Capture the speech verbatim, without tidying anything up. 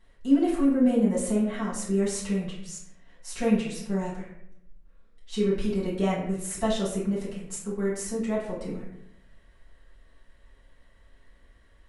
Even if we remain in the same house, we are strangers, strangers forever. She repeated again with special significance the words so dreadful to her.